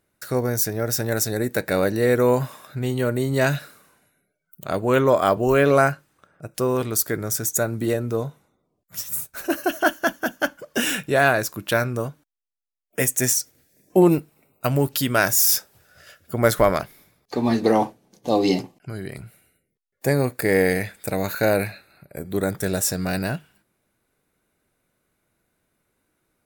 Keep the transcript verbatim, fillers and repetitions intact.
Joven, señor, señora, señorita, caballero, niño, niña, abuelo, abuela, a todos los que nos están viendo, ya escuchando. Este es un Amuki más. ¿Cómo es, Juama? ¿Cómo es, bro? ¿Todo bien? Muy bien. Tengo que trabajar durante la semana.